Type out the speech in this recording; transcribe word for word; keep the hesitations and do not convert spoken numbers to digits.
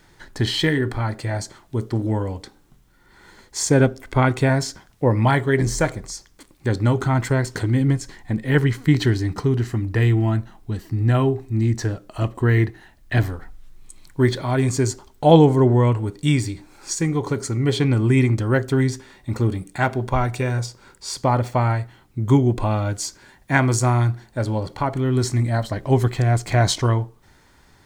to share your podcast with the world. Set up your podcast or migrate in seconds. There's no contracts, commitments, and every feature is included from day one with no need to upgrade ever. Reach audiences all over the world with easy, single-click submission to leading directories, including Apple Podcasts, Spotify, Google Pods, Amazon, as well as popular listening apps like Overcast, Castro.